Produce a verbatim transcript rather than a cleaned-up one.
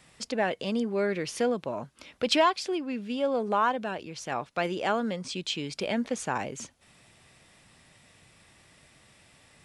just about any word or syllable, but you actually reveal a lot about yourself by the elements you choose to emphasize.